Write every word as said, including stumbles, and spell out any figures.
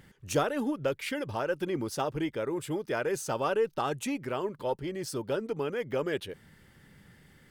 જ્યારે હું દક્ષિણ ભારતની મુસાફરી કરું છું ત્યારે સવારે તાજી ગ્રાઉન્ડ કોફીની સુગંધ મને ગમે છે.